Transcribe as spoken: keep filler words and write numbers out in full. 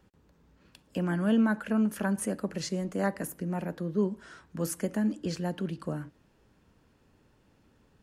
Emmanuel Macron Frantziako presidenteak azpimarratu du bozketan islaturikoa.